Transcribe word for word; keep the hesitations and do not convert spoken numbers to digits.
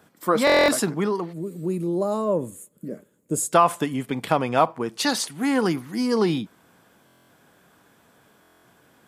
For us yeah, listen, we we love yeah. the stuff that you've been coming up with. Just really, really